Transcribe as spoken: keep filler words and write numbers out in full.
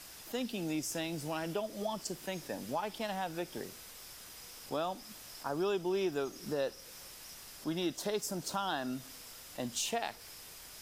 thinking these things when I don't want to think them? Why can't I have victory? Well, I really believe that, that we need to take some time and check